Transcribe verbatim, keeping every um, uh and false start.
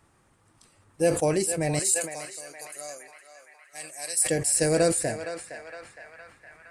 The police managed to control the crowd and arrested several families.